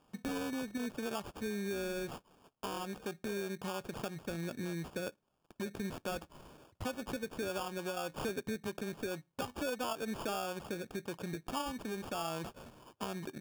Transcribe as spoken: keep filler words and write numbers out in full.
been with me for the last two years and for being part of something that means that we can spread positivity around the world so that people can feel better about themselves, so that people can be kind to themselves, and